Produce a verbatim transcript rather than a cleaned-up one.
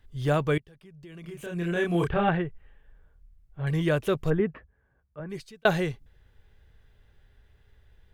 या बैठकीत देणगीचा निर्णय मोठा आहे आणि याचं फलित अनिश्चित आहे.